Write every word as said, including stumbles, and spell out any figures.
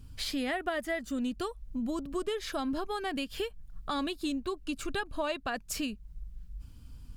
Share বাজারজনিত বুদ্বুদের সম্ভাবনা দেখে আমি কিন্তু কিছুটা ভয় পাচ্ছি।